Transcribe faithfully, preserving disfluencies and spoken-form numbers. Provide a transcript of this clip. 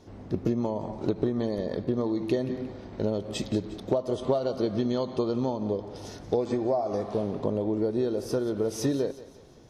Il primo, le prime, il primo weekend erano le quattro squadre tra i primi otto del mondo, oggi uguale con, con la Bulgaria, la Serbia e il Brasile.